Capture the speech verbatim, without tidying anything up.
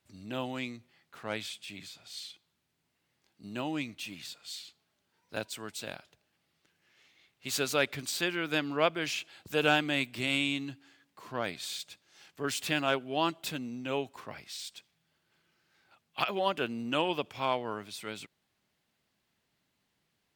knowing Christ Jesus. Knowing Jesus. That's where it's at. He says, I consider them rubbish that I may gain Christ. Verse ten, I want to know Christ. I want to know the power of his resurrection.